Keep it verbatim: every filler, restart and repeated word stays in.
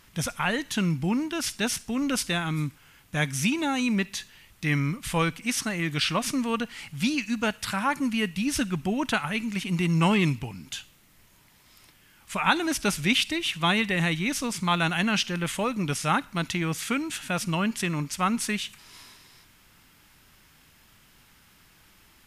des alten Bundes, des Bundes, der am Berg Sinai mit dem Volk Israel geschlossen wurde. Wie übertragen wir diese Gebote eigentlich in den neuen Bund? Vor allem ist das wichtig, weil der Herr Jesus mal an einer Stelle Folgendes sagt, Matthäus fünf, Vers neunzehn und zwanzig.